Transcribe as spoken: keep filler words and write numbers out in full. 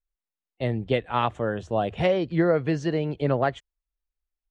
and get offers like, hey, you're a visiting intellectual